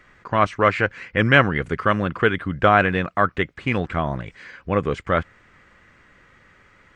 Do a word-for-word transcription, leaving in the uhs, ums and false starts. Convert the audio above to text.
across Russia in memory of the Kremlin critic who died in an Arctic penal colony. One of those press